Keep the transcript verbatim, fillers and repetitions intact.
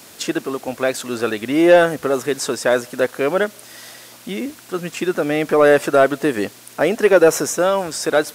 transmitida pelo Complexo Luz e Alegria e pelas redes sociais aqui da Câmara e transmitida também pela F W T V. A íntegra da sessão será